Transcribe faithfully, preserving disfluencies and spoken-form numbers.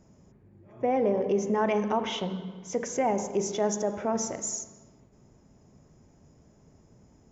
Failure is not an option, success is just a process.